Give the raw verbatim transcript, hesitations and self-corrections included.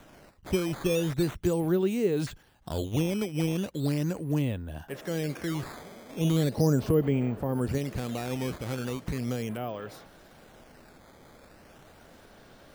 Kerry says this bill really is a win-win-win-win. It's going to increase Indiana corn and soybean farmers' income by almost one hundred eighteen million dollars.